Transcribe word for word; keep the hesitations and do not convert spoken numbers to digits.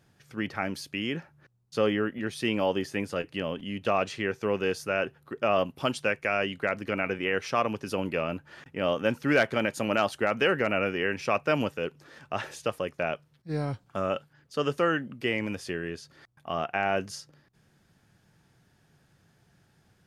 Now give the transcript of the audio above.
three times speed. So you're you're seeing all these things like, you know, you dodge here, throw this, that, um, punch that guy, you grab the gun out of the air, shot him with his own gun, you know, then threw that gun at someone else, grabbed their gun out of the air and shot them with it, uh, stuff like that. Yeah. Uh, so the third game in the series uh, adds